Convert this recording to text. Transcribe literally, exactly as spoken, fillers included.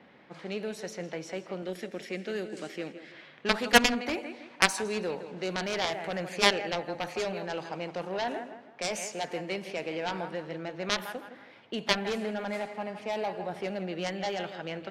Hemos tenido un sesenta y seis coma doce por ciento de ocupación. Lógicamente, ha subido de manera exponencial la ocupación en alojamientos rurales, que es la tendencia que llevamos desde el mes de marzo, y también de una manera exponencial la ocupación en viviendas y alojamientos